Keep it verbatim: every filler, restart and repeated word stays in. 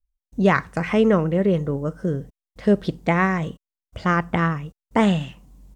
อยากจะให้น้องได้เรียนรู้ก็คือเธอผิดได้พลาดได้แต่